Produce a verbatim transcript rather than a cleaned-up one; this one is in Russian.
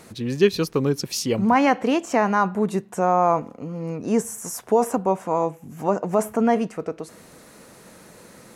Везде все становится всем. Моя третья, она будет э, из способов э, восстановить вот эту